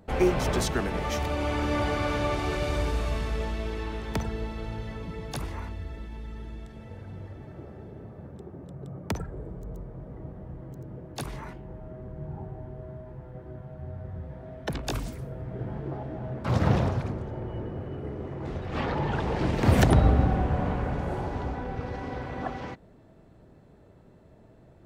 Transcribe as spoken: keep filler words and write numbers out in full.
Age discrimination.